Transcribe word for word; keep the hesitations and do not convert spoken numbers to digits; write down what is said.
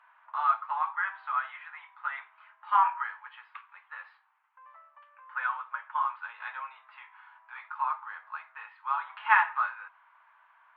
uh, claw grip, so I usually play palm grip, which is like this. Play on with my palms. I, I don't need to do a claw grip like this. Well, you can, but